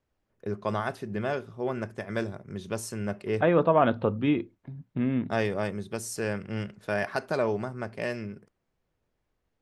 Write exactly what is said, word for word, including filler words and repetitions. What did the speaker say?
القناعات في الدماغ هو انك تعملها، مش بس انك ايه. ايوه طبعا التطبيق. امم. ايوه ايوه، مش بس مم. فحتى لو مهما كان